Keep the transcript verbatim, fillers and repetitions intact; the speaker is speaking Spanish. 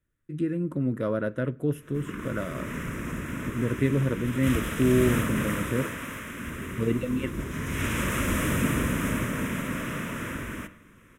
Quieren como que abaratar costos para invertirlos de repente en los tours, en conocer, podrían ir.